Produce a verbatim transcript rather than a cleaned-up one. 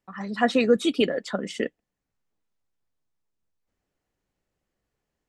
还是它是一个具体的城市？